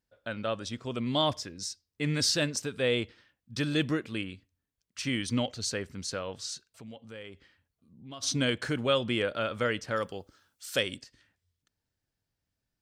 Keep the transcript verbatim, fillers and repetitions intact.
and others, you call them martyrs, in the sense that they deliberately choose not to save themselves from what they must know could well be a, a very terrible fate.